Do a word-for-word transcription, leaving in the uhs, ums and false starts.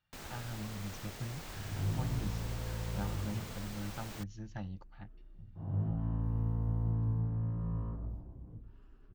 当然我也没结婚，我也是，然后和和那个张柏芝在一块。